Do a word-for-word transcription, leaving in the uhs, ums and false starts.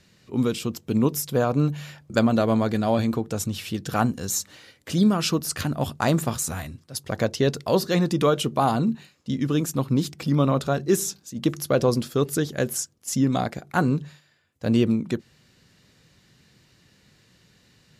Umweltschutz benutzt werden, wenn man da aber mal genauer hinguckt, dass nicht viel dran ist. Klimaschutz kann auch einfach sein. Das plakatiert ausgerechnet die Deutsche Bahn, die übrigens noch nicht klimaneutral ist. Sie gibt zweitausendvierzig als Zielmarke an. Daneben gibt